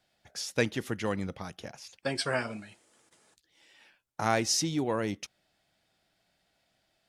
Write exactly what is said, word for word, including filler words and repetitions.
Thank you for joining the podcast. Thanks for having me. I see you are a